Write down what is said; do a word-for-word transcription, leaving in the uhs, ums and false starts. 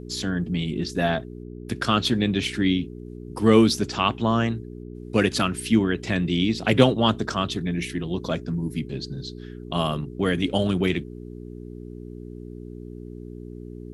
concerned me is that the concert industry grows the top line, but it's on fewer attendees. I don't want the concert industry to look like the movie business, um, where the only way to